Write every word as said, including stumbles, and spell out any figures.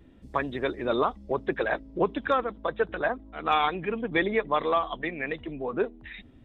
பஞ்சுகள் இதெல்லாம் ஒத்துக்கல. ஒத்துக்காத பட்சத்துல நான் அங்கிருந்து வெளியே வரலாம் அப்படின்னு நினைக்கும் போது